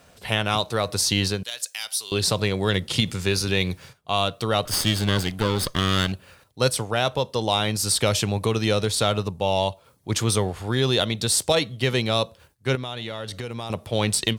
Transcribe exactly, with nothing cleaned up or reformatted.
pan out throughout the season. That's absolutely something that we're going to keep visiting uh, throughout the season as it goes on. Let's wrap up the Lions discussion. We'll go to the other side of the ball, which was a really, I mean, despite giving up good amount of yards, good amount of points,